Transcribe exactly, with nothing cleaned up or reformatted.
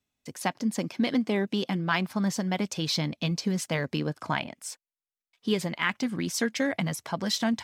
acceptance and commitment therapy, and mindfulness and meditation into his therapy with clients. He is an active researcher and has published on